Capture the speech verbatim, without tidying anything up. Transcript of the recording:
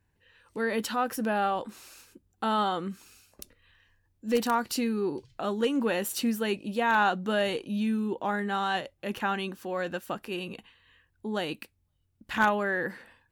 where it talks about, um, they talk to a linguist who's like, yeah, but you are not accounting for the fucking, like, power